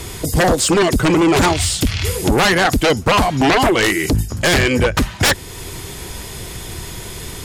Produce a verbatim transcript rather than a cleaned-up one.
Paul Smart coming in the house right after Bob Marley and